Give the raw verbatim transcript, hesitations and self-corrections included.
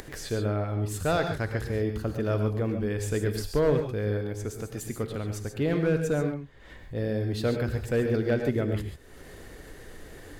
של המשחק, אחר כך התחלתי לעבוד גם בסגב ספורט, אני עושה סטטיסטיקות של המשחקים בעצם, משם ככה קצת התגלגלתי גם